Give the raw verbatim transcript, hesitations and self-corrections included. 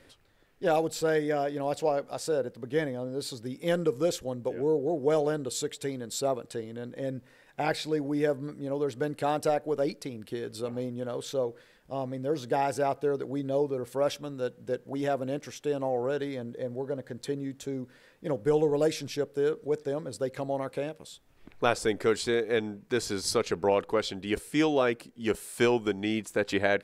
Yeah, I would say, uh, you know, that's why I said at the beginning, I mean, this is the end of this one, but yeah. we're we're well into sixteen and seventeen. And, and actually we have, you know, there's been contact with eighteen kids. I mean, you know, so, I mean, there's guys out there that we know that are freshmen that, that we have an interest in already, and, and we're going to continue to, you know, build a relationship there with them as they come on our campus. Last thing, Coach, and this is such a broad question. Do you feel like you filled the needs that you had